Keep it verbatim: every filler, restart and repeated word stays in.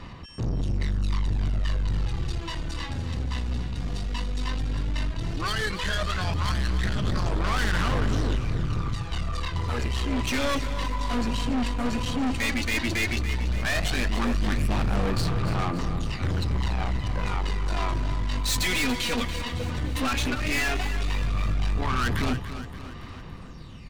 Ryan Kavanaugh, Ryan Kavanaugh, Ryan, how are you? I was a huge joke. I was a huge, I was a huge baby, baby, baby, baby. I actually at one point thought I was, um, I was, um, um, studio killer. Flash in the pan, order and cut.